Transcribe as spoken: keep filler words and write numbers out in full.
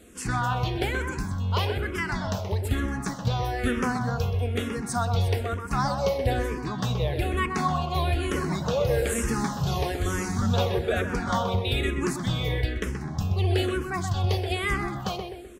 Try. Nailed it. Unforgettable. We're talented guys. Reminder, we'll meet in Tanya's room on Friday night. You'll be there. You're not going, are you? Give me orders. I don't know, I might. Remember back when all we needed was beer. When we were freshmen and everything.